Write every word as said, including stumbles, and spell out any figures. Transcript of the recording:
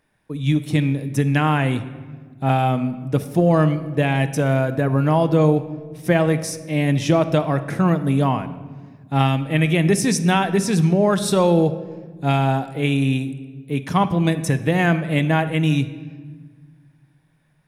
you can deny um, the form that uh, that Ronaldo, Felix, and Jota are currently on. Um, and again, this is not. This is more so uh, a a compliment to them and not any